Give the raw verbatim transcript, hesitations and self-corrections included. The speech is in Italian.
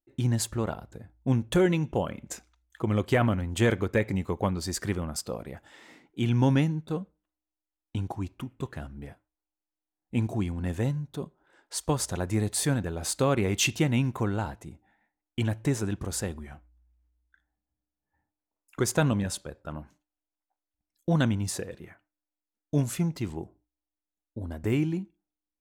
inesplorate, un turning point, come lo chiamano in gergo tecnico quando si scrive una storia, il momento in cui tutto cambia, in cui un evento sposta la direzione della storia e ci tiene incollati, in attesa del proseguio. Quest'anno mi aspettano una miniserie, un film tivù, una daily